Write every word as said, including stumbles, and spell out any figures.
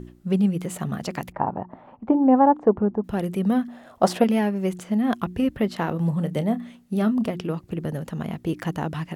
විනිවිද සමාජ කතිකාව. ඉතින් මෙවරත් සුපුරුදු පරිදිම ඔස්ට්‍රේලියාවේ වෙච්චන අපේ ප්‍රජාව මුහුණ දෙන යම් ගැටලුවක් පිළිබඳව තමයි අපි කතා බහ